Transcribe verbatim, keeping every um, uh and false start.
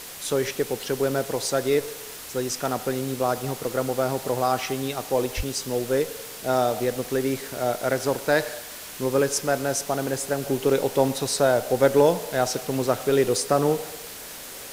co ještě potřebujeme prosadit z hlediska naplnění vládního programového prohlášení a koaliční smlouvy v jednotlivých rezortech. Mluvili jsme dnes s panem ministrem kultury o tom, co se povedlo, a já se k tomu za chvíli dostanu.